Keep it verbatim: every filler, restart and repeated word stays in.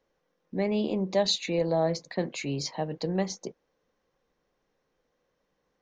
Many industrialized countries have a domestic